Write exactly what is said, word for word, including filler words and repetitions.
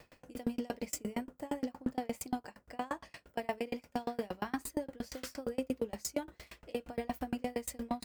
y también la presidenta de la Junta de Vecinos Cascada para ver el estado de avance del proceso de titulación eh, para la familia de Sermón